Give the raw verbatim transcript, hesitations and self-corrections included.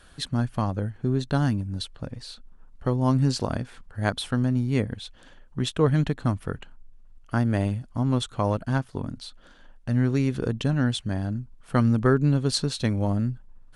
My father, who is dying in this place. Prolong his life, perhaps for many years. Restore him to comfort. I may almost call it affluence, and relieve a generous man from the burden of assisting one